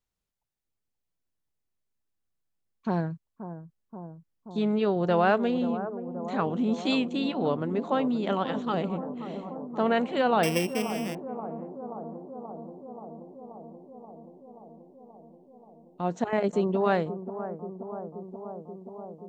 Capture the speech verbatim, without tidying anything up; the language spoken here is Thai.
ค่ะกินอยู่แต่ว่าไม่แถวที่ที่ที่อยู่อะมันไม่ค่อยมีอร่อยอร่อยตรงนั้นคืออร่อยเลยใช่ไหมอ๋อใช่จริงด้วย